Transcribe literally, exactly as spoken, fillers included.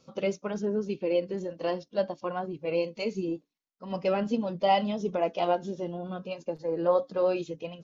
tres procesos diferentes en tres plataformas diferentes y como que van simultáneos y para que avances en uno tienes que hacer el otro y se tienen